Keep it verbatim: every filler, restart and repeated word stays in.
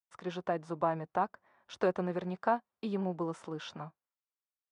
скрежетать зубами так, что это наверняка и ему было слышно.